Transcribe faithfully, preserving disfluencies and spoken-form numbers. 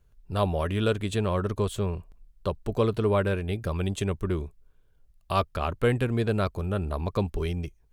నా modular kitchen order కోసం తప్పు కొలతలు వాడారని గమనించినప్పుడు ఆ కార్పెంటర్ మీద నాకున్న నమ్మకం పోయింది.